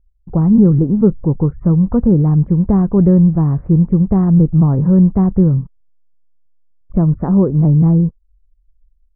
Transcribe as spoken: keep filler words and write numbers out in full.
Quá nhiều lĩnh vực của cuộc sống có thể làm chúng ta cô đơn và khiến chúng ta mệt mỏi hơn ta tưởng. Trong xã hội ngày nay,